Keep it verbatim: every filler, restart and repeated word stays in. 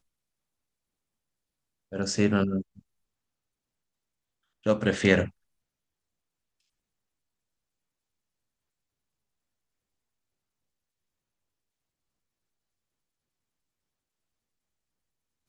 Pero sí, no, no, yo prefiero.